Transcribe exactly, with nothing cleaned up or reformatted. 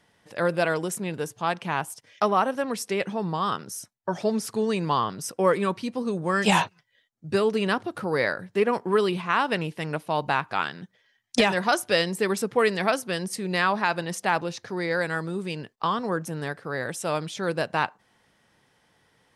or that are listening to this podcast, a lot of them were stay-at-home moms or homeschooling moms, or, you know, people who weren't yeah. building up a career. They don't really have anything to fall back on. Yeah. And their husbands, they were supporting their husbands who now have an established career and are moving onwards in their career. So I'm sure that that